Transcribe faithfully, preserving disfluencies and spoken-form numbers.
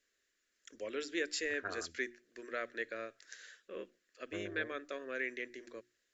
bowlers भी अच्छे हैं, हाँ जसप्रीत बुमराह आपने कहा, तो अभी मैं मानता हूँ हमारे इंडियन टीम को